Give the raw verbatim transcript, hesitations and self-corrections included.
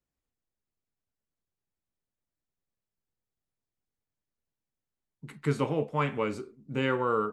Because the whole point was there were